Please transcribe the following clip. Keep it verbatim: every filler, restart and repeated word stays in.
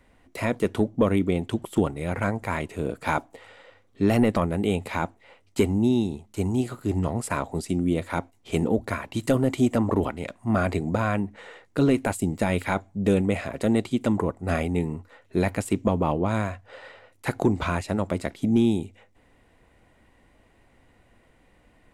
แทบจะทุกบริเวณทุกส่วนในร่างกายเธอครับและในตอนนั้นเองครับเจนนี่เจนนี่ก็คือน้องสาวของซินเวียครับเห็นโอกาสที่เจ้าหน้าที่ตำรวจเนี่ยมาถึงบ้านก็เลยตัดสินใจครับเดินไปหาเจ้าหน้าที่ตำรวจนายหนึ่งและกระซิบเบาๆว่าถ้าคุณพาฉันออกไปจากที่นี่